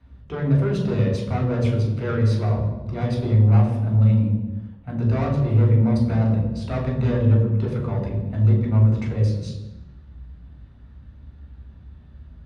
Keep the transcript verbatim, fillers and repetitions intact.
During the first days, progress was very slow, the ice being rough and laney, and the dogs behaving most badly, stopping dead at every difficulty and leaping over the traces.